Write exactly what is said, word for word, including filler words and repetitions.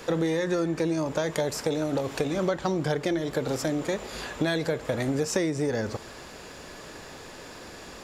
भी है जो इनके लिए होता है, कैट्स के लिए और डॉग के लिए, बट हम घर के नेल कटर से इनके नेल कट करेंगे जिससे ईजी रहे। तो